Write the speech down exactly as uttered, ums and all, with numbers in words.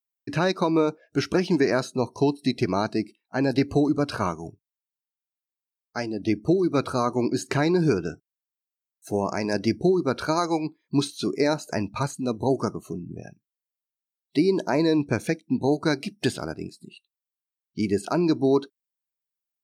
Detail komme, besprechen wir erst noch kurz die Thematik einer Depotübertragung. Eine Depotübertragung ist keine Hürde. Vor einer Depotübertragung muss zuerst ein passender Broker gefunden werden. Den einen perfekten Broker gibt es allerdings nicht. Jedes Angebot,